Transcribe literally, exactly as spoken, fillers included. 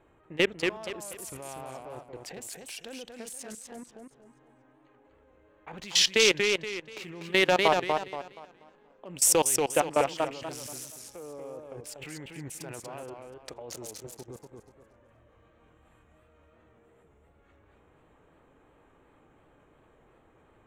Nebentor ist zwar eine Teststelle, Testzentrum, aber die stehen Kilometer weit. Und sorry, so, da war das äh, Streaming-Dienst deiner Wahl draußen ist.